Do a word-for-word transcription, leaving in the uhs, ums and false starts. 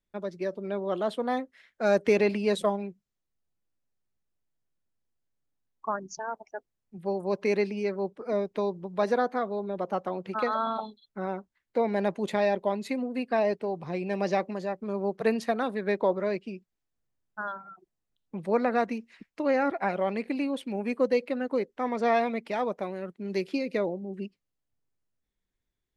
बच गया। तुमने वो वाला सुना है अ, तेरे लिए सॉन्ग? कौन सा मतलब? वो वो तेरे लिए वो अ, तो बज रहा था वो, मैं बताता हूँ ठीक है। हाँ। हाँ। तो मैंने पूछा यार कौन सी मूवी का है, तो भाई ने मजाक मजाक में वो प्रिंस है ना विवेक ओबरॉय की, हाँ। वो लगा दी। तो यार आयरॉनिकली उस मूवी को देख के मेरे को इतना मजा आया, मैं क्या बताऊं यार। तुम देखी है क्या वो मूवी?